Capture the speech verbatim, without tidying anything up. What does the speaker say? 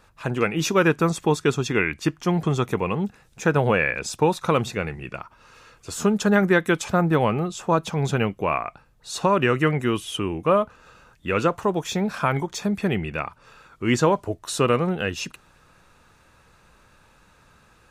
한 주간 이슈가 됐던 스포츠계 소식을 집중 분석해보는 최동호의 스포츠 칼럼 시간입니다. 순천향대학교 천안병원 소아청소년과 서려경 교수가 여자 프로복싱 한국 챔피언입니다. 의사와 복서라는 쉽게